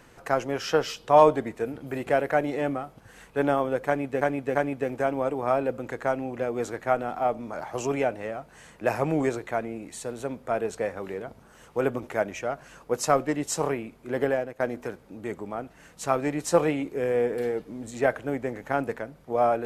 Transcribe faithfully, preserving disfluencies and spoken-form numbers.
کاژمێر شەش تاو دەبیتن بریکارەکانی ئێمە لە ناوەندەکانی دەکانی دەکانی دەنگدان وهروها لە بنکەکان و لە وێزگەکانە حزوریان هەیە لە هەموو وێزگەکانی سەرجەم پارێزگای هەولێرە و لە بنکانیشە و چاودێری چڕی لەگەلایەنەکانی تر بێگومان چاودێری چڕی زیاکردنەوەی دەنگەکان دەکەن و